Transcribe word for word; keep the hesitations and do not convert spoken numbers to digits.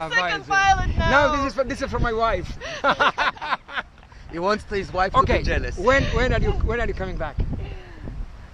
Second pilot now. No, this is for, this is for my wife. He wants his wife okay. to be jealous. When when are you when are you coming back?